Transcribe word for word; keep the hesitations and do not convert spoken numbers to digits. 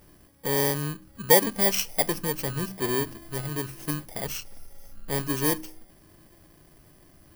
Ähm, Battle Pass habe ich mir jetzt noch nicht geholt. Wir haben den Free Pass. Und ihr seht,